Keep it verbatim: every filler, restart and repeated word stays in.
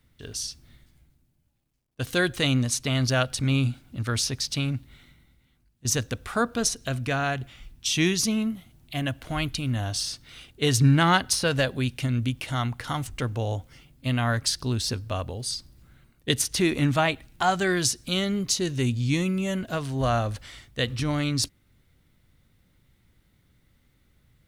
The third thing that stands out to me in verse sixteen is that the purpose of God choosing and appointing us is not so that we can become comfortable in our exclusive bubbles. It's to invite others into the union of love that joins